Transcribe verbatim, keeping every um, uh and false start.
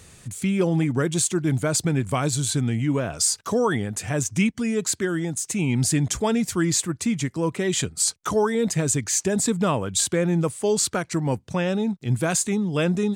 Fee-only registered investment advisors in the U S, Corient has deeply experienced teams in twenty-three strategic locations. Corient has extensive knowledge spanning the full spectrum of planning, investing, lending,